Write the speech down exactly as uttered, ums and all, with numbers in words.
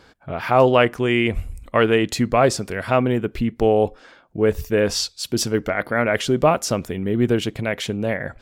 Uh, how likely are they to buy something? Or how many of the people with this specific background actually bought something? Maybe there's a connection there.